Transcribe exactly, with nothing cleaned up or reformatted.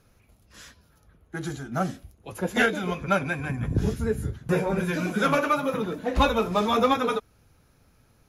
え、ちょちょ、何お疲れ様です。いや、ちょっと待って、何何何何おつです。待って待って待って待って待って待って待って待って待って待って待って。